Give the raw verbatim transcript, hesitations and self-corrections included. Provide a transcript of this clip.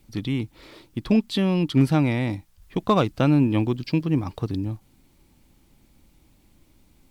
들이 이 통증 증상에 효과가 있다는 연구도 충분히 많거든요.